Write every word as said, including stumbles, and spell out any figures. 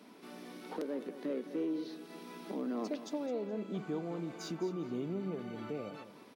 where they could pay fees or not. 최초에는 이 병원이 직원이 네 명이었는데